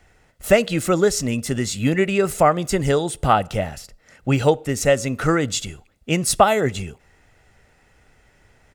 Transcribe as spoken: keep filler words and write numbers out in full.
Thank you for listening to this Unity of Farmington Hills podcast. We hope this has encouraged you, inspired you,